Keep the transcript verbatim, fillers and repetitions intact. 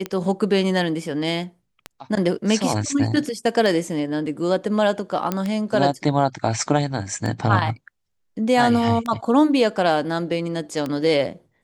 えっと、北米になるんですよね。あ、なんで、メそうキシコのなんですね。一つ下からですね。なんで、グアテマラとか、あの辺からちょっグアテマラとか、あそこら辺なんですね、パと、ナマ。はい。で、はいはいはあの、まあ、い。コロンビアから南米になっちゃうので、